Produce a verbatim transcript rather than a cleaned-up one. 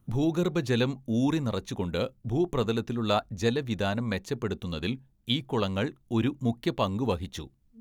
ഭൂഗർഭജലം ഊറിനിറച്ചുകൊണ്ട് ഭൂപ്രതലത്തിലുള്ള ജലവിതാനം മെച്ചപ്പെടുത്തുന്നതിൽ ഈ കുളങ്ങൾ ഒരു മുഖ്യ പങ്ക് വഹിച്ചു.